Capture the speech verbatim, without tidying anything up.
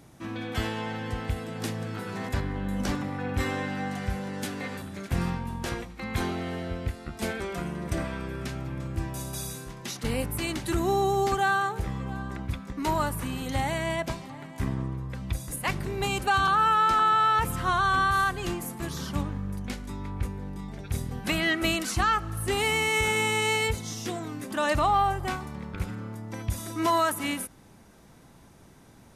Stets in Trauer muss ich leben. Sag mit was han ich's für Schuld? Will mein Schatz ist schon treu worden, muss ich's